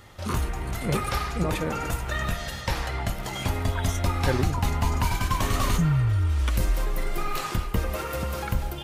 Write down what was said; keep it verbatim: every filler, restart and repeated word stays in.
Not sure. Hello.